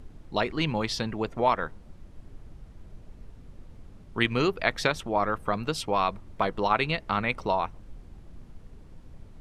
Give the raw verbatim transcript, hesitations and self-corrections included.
lightly moistened with water. Remove excess water from the swab by blotting it on a cloth.